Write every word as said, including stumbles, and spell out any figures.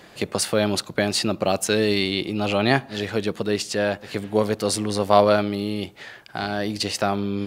Takie po swojemu, skupiając się na pracy i, i na żonie. Jeżeli chodzi o podejście takie w głowie, to zluzowałem i, i gdzieś tam